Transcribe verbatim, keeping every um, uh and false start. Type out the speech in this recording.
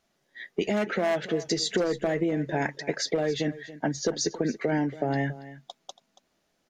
The aircraft was destroyed by the impact, explosion and subsequent ground fire.